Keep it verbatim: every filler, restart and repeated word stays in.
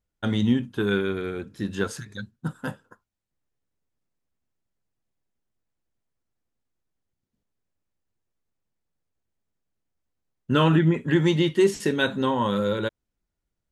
minutes, euh, t'es déjà sec, hein. Non, l'humi- l'humidité, c'est maintenant. euh,